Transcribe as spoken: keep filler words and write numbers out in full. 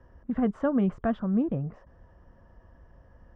We've had so many special meetings.